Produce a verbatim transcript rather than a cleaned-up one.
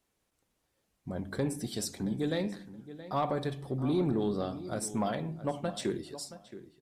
Mein künstliches Kniegelenk arbeitet problemloser als mein noch natürliches.